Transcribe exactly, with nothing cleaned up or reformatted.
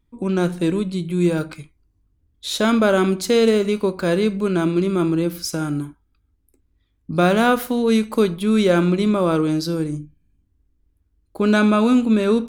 una theluji juu yake. Shamba la mchele liko karibu na mlima mrefu sana. Barafu iko juu ya mlima wa Rwenzori. Kuna mawingu meupe